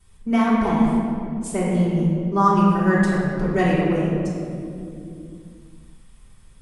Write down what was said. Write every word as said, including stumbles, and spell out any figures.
Now, Beth, said Amy, longing for her turn but ready to wait.